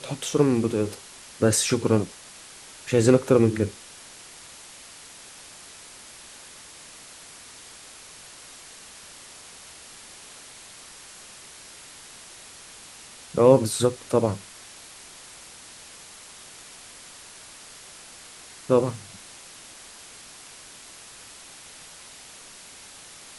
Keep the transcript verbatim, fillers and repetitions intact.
تحط صورة من بطاقتها. بس شكرا، مش عايزين اكتر من كده. اه بالظبط طبعا. طبعا.